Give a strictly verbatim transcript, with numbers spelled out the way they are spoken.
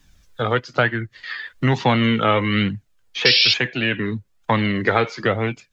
äh, heutzutage nur von ähm, Scheck zu Scheck leben, von Gehalt zu Gehalt.